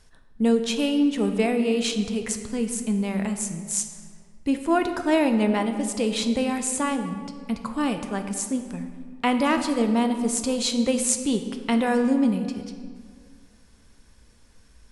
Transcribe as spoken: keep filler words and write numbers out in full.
No change or variation takes place in their essence. Before declaring their manifestation, they are silent and quiet like a sleeper, and after their manifestation they speak and are illuminated.